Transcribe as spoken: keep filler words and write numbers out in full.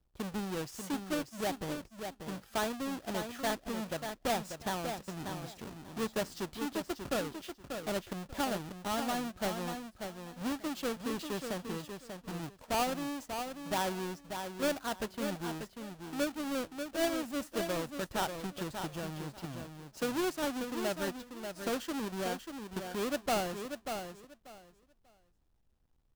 can be your secret weapon in finding and attracting the best talent in the industry. With a strategic approach and a compelling online presence, you can showcase your center's unique qualities, values, and opportunities, making it irresistible for top teachers to join your team. So here's how you can leverage social media to create a buzz